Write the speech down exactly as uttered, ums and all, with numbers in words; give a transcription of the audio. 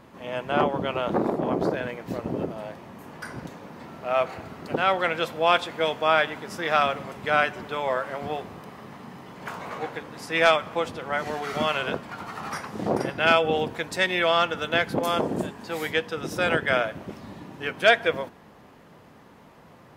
And now we're going to, oh, I'm standing in front of the eye. Uh, and now we're going to just watch it go by, and you can see how it would guide the door, and we'll, we'll see how it pushed it right where we wanted it. And now we'll continue on to the next one until we get to the center guide. The objective of